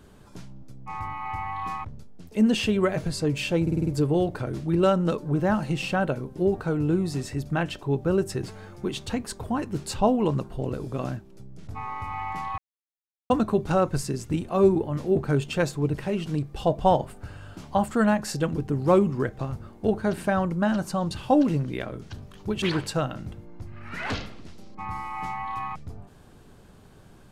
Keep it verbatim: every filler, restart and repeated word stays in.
In the She-Ra episode Shades of Orko, we learn that without his shadow, Orko loses his magical abilities, which takes quite the toll on the poor little guy. For comical purposes, the O on Orko's chest would occasionally pop off. After an accident with the Road Ripper, Orko found Man-at-Arms holding the O, which he returned.